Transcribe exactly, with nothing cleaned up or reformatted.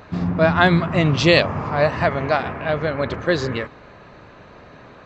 But I'm in jail. I haven't got, I haven't went to prison yet.